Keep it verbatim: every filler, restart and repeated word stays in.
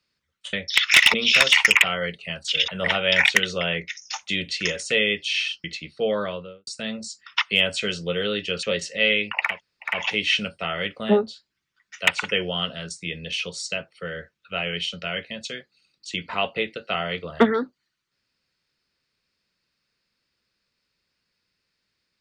screening test for thyroid cancer, and they'll have answers like do T S H, do T four, all those things. The answer is literally just choice A, palpation of thyroid gland. That's what they want as the initial step for evaluation of thyroid cancer. So you palpate the thyroid gland. Mm-hmm.